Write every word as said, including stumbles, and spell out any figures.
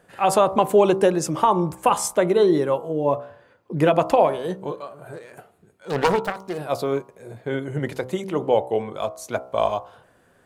Alltså att man får lite liksom handfasta grejer och, och, och grabba tag i. Och, undrar hur, takt, alltså, hur, hur mycket taktik låg bakom att släppa